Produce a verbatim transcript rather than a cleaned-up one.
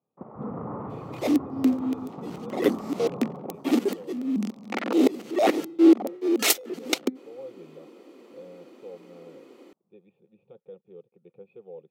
Vi snackar en period, det kanske var